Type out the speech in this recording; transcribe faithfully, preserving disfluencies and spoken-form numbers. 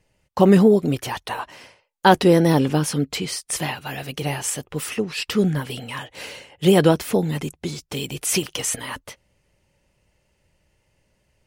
Kom ihåg, mitt hjärta, att du är en älva som tyst svävar över gräset på florstunna vingar, redo att fånga ditt byte i ditt silkesnät.